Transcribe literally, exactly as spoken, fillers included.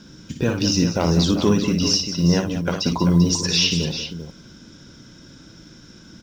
supervisé par les autorités disciplinaires du Parti communiste chinois.